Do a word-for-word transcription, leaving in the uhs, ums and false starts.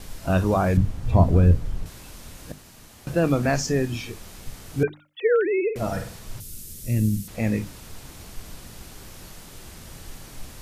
uh, who I had taught with. I sent them a message that, uh, and and it